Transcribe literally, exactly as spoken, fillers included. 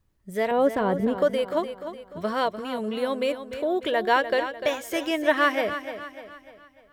जरा उस आदमी को देखो, वह अपनी उंगलियों में थूक लगाकर पैसे गिन रहा है।